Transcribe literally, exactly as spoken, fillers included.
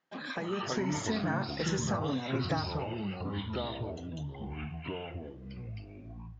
Jaiotze izena ezezaguna baita.